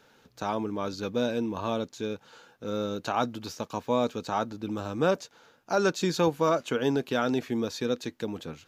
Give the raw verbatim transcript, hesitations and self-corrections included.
التعامل مع الزبائن، مهارة تعدد الثقافات وتعدد المهامات التي سوف تعينك يعني في مسيرتك كمترجم.